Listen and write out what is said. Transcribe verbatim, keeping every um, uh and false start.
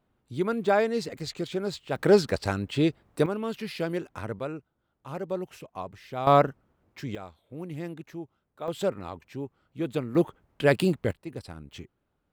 یِمن جاین أسۍ ایٚکسکرشنس چکرس گژھان چھِ تِمن منٛز چھُ شٲمِل أہربل أہربلُک سُہ آبشار چھُ یا ہوٗنۍ ہٮ۪نگ چھُ کوثر ناگ چھُ یوٚت زن لُکھ ٹریکنگ پٮ۪ٹھ تہِ گژھان چھِ